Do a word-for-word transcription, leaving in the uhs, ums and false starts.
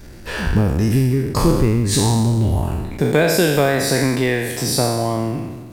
But leaving your clippings on the lawn. The best advice I can give to someone